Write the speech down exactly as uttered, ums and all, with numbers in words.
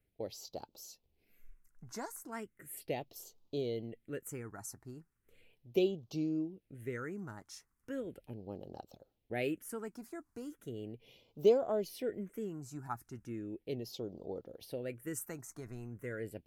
or steps. Just like steps in, let's say, a recipe, they do very much build on one another, right? So like if you're baking, there are certain things you have to do in a certain order. So like this Thanksgiving, there is a